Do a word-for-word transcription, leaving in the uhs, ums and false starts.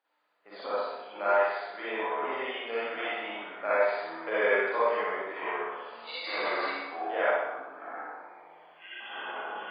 It was nice, really, really, really nice uh, talking with you. Yeah.